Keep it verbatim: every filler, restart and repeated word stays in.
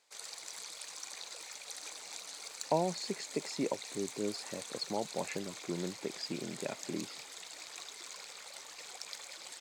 All six taxi operators have a small portion of human taxi in their fleets.